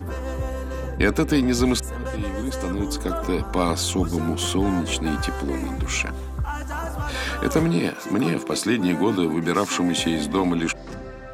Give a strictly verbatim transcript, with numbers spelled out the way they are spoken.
И от этой незамысловатой игры становится как-то по-особому солнечно и тепло на душе. Это мне, мне, в последние годы выбиравшемуся из дома лишь